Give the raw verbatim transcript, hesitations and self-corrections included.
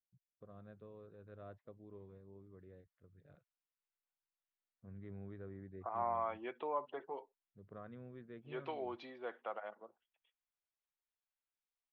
पुराने तो जैसे राज कपूर हो गए, वो भी बढ़िया एक्टर थे यार। उनकी मूवीज अभी भी देखी है हाँ, मैंने। ये तो अब देखो, जो पुरानी मूवीज देखी है ये तो उनकी। ओजीज एक्टर है।